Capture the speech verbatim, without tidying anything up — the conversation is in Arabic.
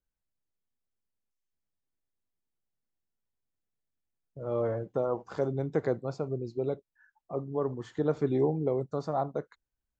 اه يعني انت متخيل ان انت كانت مثلا بالنسبه لك اكبر مشكله في اليوم لو انت مثلا عندك